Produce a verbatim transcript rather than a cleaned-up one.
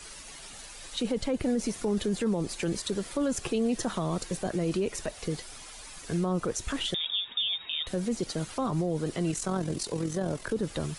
She had taken Missus Thornton's remonstrance to the full as keenly to heart as that lady expected, and Margaret's passion her visitor far more than any silence or reserve could have done.